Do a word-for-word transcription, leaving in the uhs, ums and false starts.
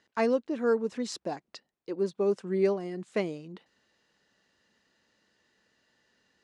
I looked at her with respect. It was both real and feigned.